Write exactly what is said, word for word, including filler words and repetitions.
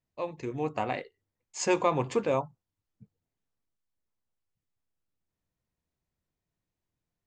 Ông thử mô tả lại sơ qua một chút được không?